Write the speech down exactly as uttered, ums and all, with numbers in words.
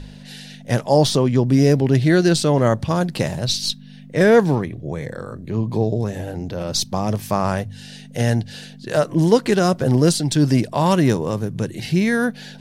And also, you'll be able to hear this on our podcasts everywhere, Google and uh, Spotify, and uh, look it up and listen to the audio of it. But here,